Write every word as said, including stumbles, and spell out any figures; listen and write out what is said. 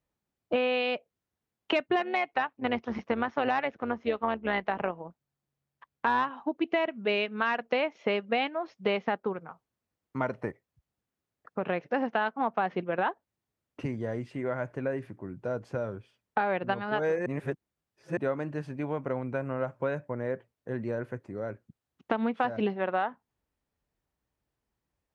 Eh, ¿Qué planeta de nuestro sistema solar es conocido como el planeta rojo? A, Júpiter, B, Marte, C, Venus, D, Saturno. Marte. Correcto, eso estaba como fácil, ¿verdad? Sí, ya ahí sí bajaste la dificultad, ¿sabes? A ver, dame No una... puedes, efectivamente ese tipo de preguntas no las puedes poner el día del festival. Están muy O sea, fáciles, ¿verdad?